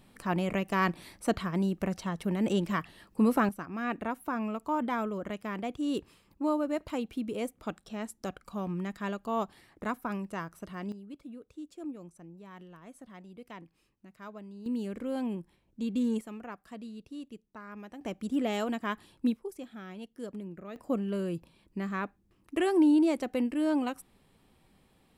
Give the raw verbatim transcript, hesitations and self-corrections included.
ข่าวในรายการสถานีประชาชนนั่นเองค่ะคุณผู้ฟังสามารถรับฟังแล้วก็ดาวน์โหลดรายการได้ที่ ดับเบิลยู ดับเบิลยู ดับเบิลยู ดอท ไทย พี บี เอส พอดแคสต์ ดอท คอม นะคะแล้วก็รับฟังจากสถานีวิทยุที่เชื่อมโยงสัญญาณหลายสถานีด้วยกันนะคะวันนี้มีเรื่องดีๆสำหรับคดีที่ติดตามมาตั้งแต่ปีที่แล้วนะคะมีผู้เสียหายเนี่ยเกือบหนึ่งร้อยคนเลยนะคะเรื่องนี้เนี่ยจะเป็นเรื่องลักษณะ